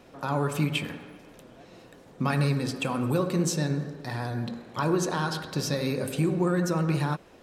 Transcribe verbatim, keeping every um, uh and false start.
our future. My name is John Wilkinson, and I was asked to say a few words on behalf